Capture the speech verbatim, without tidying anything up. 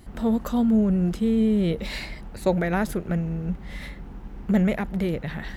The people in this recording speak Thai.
เพราะว่าข้อมูลที่ส่งไปล่าสุดมันมันไม่อัปเดตอะค่ะ